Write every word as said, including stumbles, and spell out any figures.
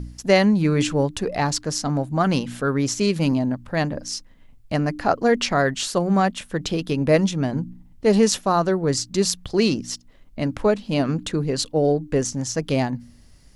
It's then usual to ask a sum of money for receiving an apprentice, and the cutler charged so much for taking Benjamin that his father was displeased and put him to his old business again.